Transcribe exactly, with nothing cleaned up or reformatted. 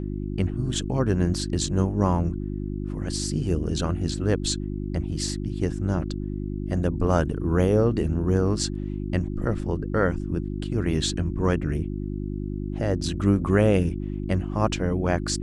in whose ordinance is no wrong. For a seal is on his lips, and he speaketh not. And the blood railed in rills, and purfled earth with curious embroidery. Heads grew grey, and hotter waxed